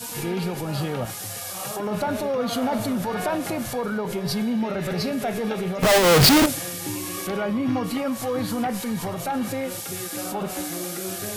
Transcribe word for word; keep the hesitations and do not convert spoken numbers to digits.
de ello conlleva. Por lo tanto, es un acto importante por lo que en sí mismo representa, que es lo que yo acabo de decir, pero al mismo tiempo es un acto importante por